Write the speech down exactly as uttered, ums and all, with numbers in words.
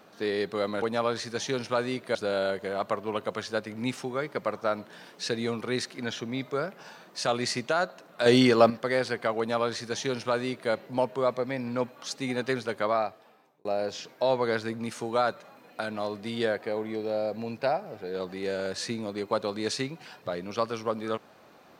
té problemes. Guanyar les licitacions va dir que, que ha perdut la capacitat ignífuga i que, per tant, seria un risc inassumible. S'ha licitat. Ahir l'empresa que ha guanyat les licitacions va dir que molt probablement no estiguin a temps d'acabar les obres d'ignifugat en el dia que hauríeu de muntar, el dia cinc, el dia quatre o el dia cinc. Va, i nosaltres us vam dir